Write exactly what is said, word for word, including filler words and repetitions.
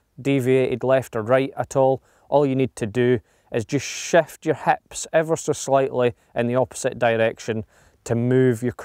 deviated left or right at all. All you need to do is just shift your hips ever so slightly in the opposite direction to move your